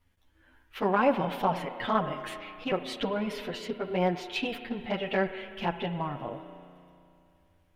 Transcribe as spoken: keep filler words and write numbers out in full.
For rival Fawcett Comics, he wrote stories for Superman's chief competitor, Captain Marvel.